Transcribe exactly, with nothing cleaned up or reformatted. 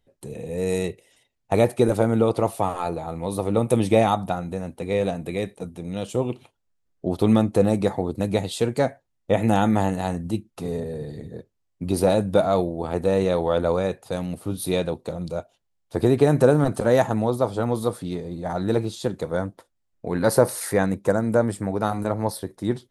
آه، حاجات كده، فاهم؟ اللي هو ترفع على على الموظف، اللي هو انت مش جاي عبد عندنا، انت جاي، لا انت جاي تقدم لنا شغل. وطول ما انت ناجح وبتنجح الشركة، احنا يا عم هن- هنديك آه، جزاءات بقى وهدايا وعلاوات، فاهم؟ وفلوس زيادة والكلام ده. فكده كده انت لازم تريح الموظف عشان الموظف ي- يعلي لك الشركة، فاهم؟ وللأسف يعني الكلام ده مش موجود عندنا في مصر كتير.